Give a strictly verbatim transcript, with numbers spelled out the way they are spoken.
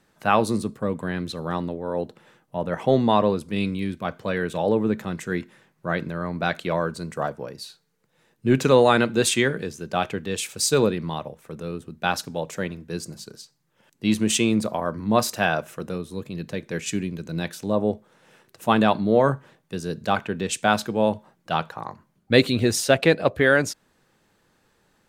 thousands of programs around the world, while their home model is being used by players all over the country, right in their own backyards and driveways. New to the lineup this year is the Doctor Dish facility model for those with basketball training businesses. These machines are must-have for those looking to take their shooting to the next level. To find out more, visit D R dish basketball dot com. Making his second appearance